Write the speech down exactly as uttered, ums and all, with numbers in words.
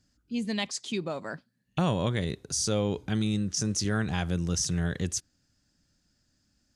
He's the next cube over. Oh, okay. So, I mean, since you're an avid listener, it's